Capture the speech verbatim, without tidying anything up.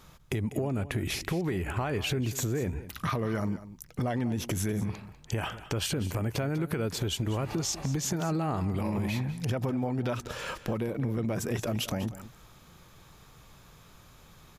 Im Ohr natürlich. Tobi, hi, schön dich zu sehen. Hallo Jan, lange nicht gesehen. Ja, das stimmt. War eine kleine Lücke dazwischen. Du hattest ein bisschen Alarm, glaube ich. Ich habe heute Morgen gedacht, boah, der November ist echt anstrengend.